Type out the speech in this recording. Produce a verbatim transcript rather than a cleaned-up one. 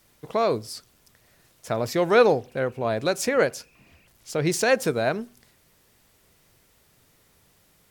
clothes. Tell us your riddle, they replied. Let's hear it. So he said to them,